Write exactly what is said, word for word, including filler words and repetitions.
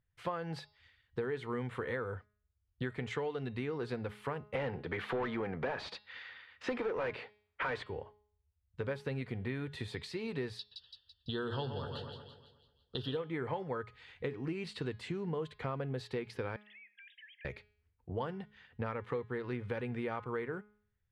funds, there is room for error. Your control in the deal is in the front end before you invest. Think of it like high school. The best thing you can do to succeed is your homework. If you don't do your homework, it leads to the two most common mistakes that I make. One, not appropriately vetting the operator.